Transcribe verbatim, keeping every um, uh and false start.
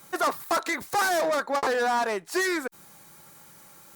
There's a fucking firework while you're at it! Jesus!